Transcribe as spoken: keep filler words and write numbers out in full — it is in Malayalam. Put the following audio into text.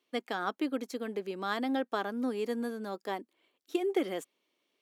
കാപ്പി കുടിച്ചുകൊണ്ട് വിമാനങ്ങൾ പറന്നുയരുന്നത് നോക്കാൻ എന്ത് രസം!